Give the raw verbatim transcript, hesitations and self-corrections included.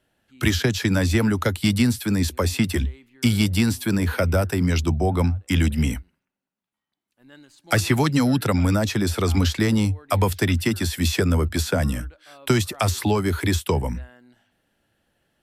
пришедший на землю как единственный Спаситель и единственный ходатай между Богом и людьми. А сегодня утром мы начали с размышлений об авторитете Священного Писания, то есть о Слове Христовом.